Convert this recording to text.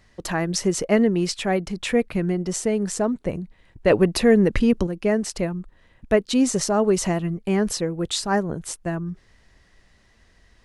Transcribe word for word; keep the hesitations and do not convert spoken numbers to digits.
Times his enemies tried to trick him into saying something that would turn the people against him, but Jesus always had an answer which silenced them.